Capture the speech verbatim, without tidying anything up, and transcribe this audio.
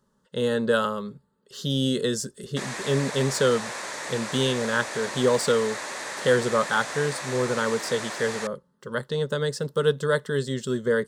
And um, he is, he in, in so, in being an actor, he also cares about actors more than I would say he cares about directing, if that makes sense. But a director is usually very